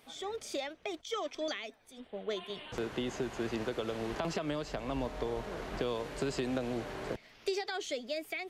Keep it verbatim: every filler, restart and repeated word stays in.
胸前被救出来，惊魂未定。是第一次执行这个任务，当下没有想那么多，就执行任务。地下道水淹三